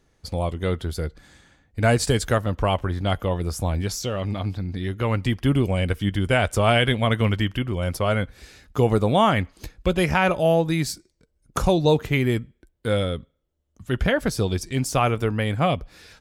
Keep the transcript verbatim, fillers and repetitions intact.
wasn't allowed to go to, said, United States government property, do not go over this line. Yes, sir, I'm, I'm you're going deep doo-doo land if you do that. So I didn't want to go into deep doo-doo land, so I didn't go over the line. But they had all these co-located uh, repair facilities inside of their main hub.